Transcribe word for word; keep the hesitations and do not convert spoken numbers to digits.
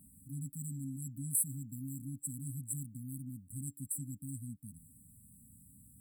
ଦରକାର ମୂଲ୍ୟ ଦୁଇଶହ ଡଲାରରୁ ଚାରି ହଜାର ଡଲାର ମଧ୍ୟରେ କିଛି ଗୋଟାଏ ହୋଇପାରେ।